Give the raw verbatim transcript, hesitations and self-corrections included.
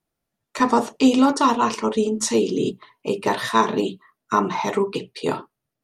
Cafodd aelod arall o'r un teulu ei garcharu am herwgipio.